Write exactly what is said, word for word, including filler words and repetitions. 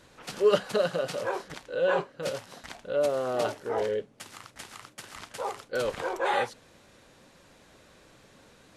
Ah, great. Oh, that's